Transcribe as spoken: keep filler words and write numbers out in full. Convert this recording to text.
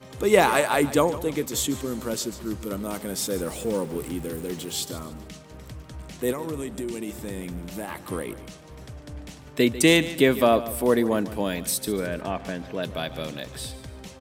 But yeah, I, I don't think it's a super impressive group, but I'm not going to say they're horrible either. They're just, um, they don't really do anything that great. They did give up forty-one points to an offense led by Bo Nix.